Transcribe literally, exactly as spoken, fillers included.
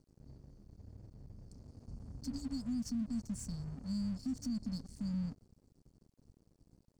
To go about writing a battle song, you have to look at it from